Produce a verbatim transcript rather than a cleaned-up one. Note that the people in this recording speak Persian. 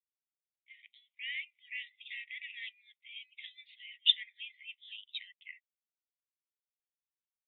آبرنگ با رها کردن رنگ ماده میتوان سایه‌روشن‌های زیبایی ایجاد کرد.